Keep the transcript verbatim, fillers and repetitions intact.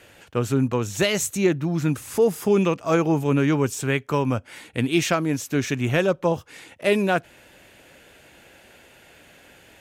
Da sind bei sechzehntausendfünfhundert Euro, wo noch jeweils wegkommen. Und ich habe jetzt durch die Hellerbach.